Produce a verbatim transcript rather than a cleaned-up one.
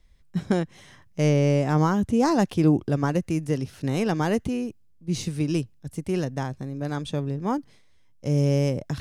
אמרתי, יאללה, כאילו, למדתי את זה לפני, למדתי בשבילי, רציתי לדעת, אני בן אדם שאוהב ללמוד,